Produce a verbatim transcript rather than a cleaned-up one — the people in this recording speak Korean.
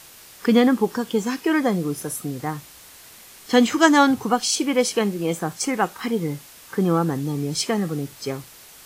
그녀는 복학해서 학교를 다니고 있었습니다. 전 휴가 나온 구 박 십 일의 시간 중에서 칠 박 팔 일을 그녀와 만나며 시간을 보냈죠.